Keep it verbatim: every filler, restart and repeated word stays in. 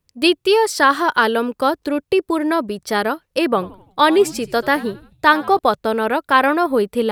ଦ୍ୱିତୀୟ ଶାହ ଆଲମଙ୍କ ତ୍ରୁଟିପୂର୍ଣ୍ଣ ବିଚାର ଏବଂ ଅନିଶ୍ଚିତତା ହିଁ ତାଙ୍କ ପତନର କାରଣ ହୋଇଥିଲା ।